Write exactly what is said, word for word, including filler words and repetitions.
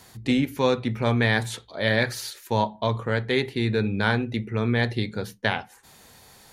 D for diplomats, X for accredited non-diplomatic staff.